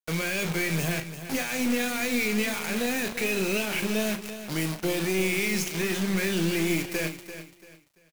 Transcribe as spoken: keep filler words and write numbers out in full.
ما بينها يا عيني عيني عليك الرحلة من باريس للمليتة.